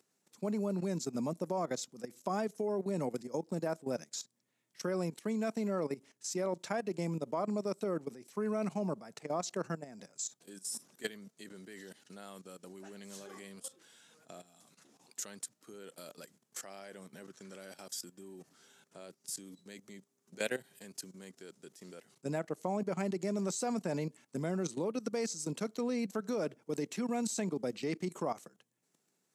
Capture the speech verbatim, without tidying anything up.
twenty-one wins in the month of August with a five four win over the Oakland Athletics. Trailing three nothing early, Seattle tied the game in the bottom of the third with a three-run homer by Teoscar Hernandez. It's getting even bigger now that, that we're winning a lot of games. Uh, trying to put uh, like pride on everything that I have to do uh, to make me better and to make the, the team better. Then after falling behind again in the seventh inning, the Mariners loaded the bases and took the lead for good with a two-run single by J P Crawford.